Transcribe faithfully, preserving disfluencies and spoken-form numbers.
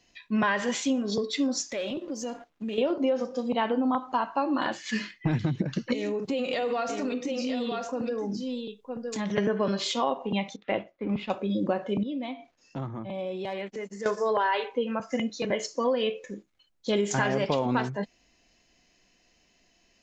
Mas, assim, nos últimos tempos, eu, meu Deus, eu tô virada numa papa massa. Eu, tenho, eu gosto eu muito, tenho, de, eu gosto quando muito eu, de... Quando eu, às vezes eu vou no shopping, aqui perto tem um shopping em Iguatemi, né? Uhum. É, e aí, às vezes, eu vou lá e tem uma franquia da Spoleto, que eles fazem, ah, é, é bom, tipo, né? pasta...